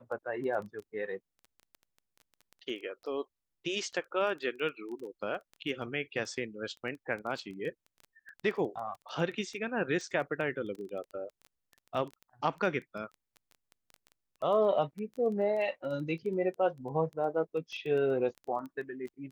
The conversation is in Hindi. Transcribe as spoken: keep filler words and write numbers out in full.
बताइए आप जो कह रहे थे। ठीक है, तो तीस टक्का जनरल रूल होता है कि हमें कैसे इन्वेस्टमेंट करना चाहिए। देखो हाँ हर किसी का ना रिस्क एपेटाइट अलग हो जाता है। अब आपका कितना है? अ, अभी तो मैं अ, देखिए मेरे पास बहुत ज़्यादा कुछ रिस्पॉन्सिबिलिटीज